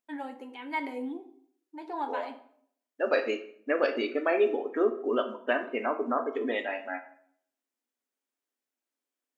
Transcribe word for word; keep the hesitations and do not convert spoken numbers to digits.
Rồi tình cảm gia đình, nói chung là Ủa? vậy. Nếu vậy thì nếu vậy thì cái mấy cái bộ trước của Lật Mặt tám thì nó cũng nói về chủ đề này mà.